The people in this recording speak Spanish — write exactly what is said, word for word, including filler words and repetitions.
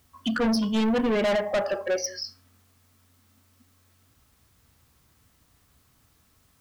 y consiguiendo liberar a cuatro presos.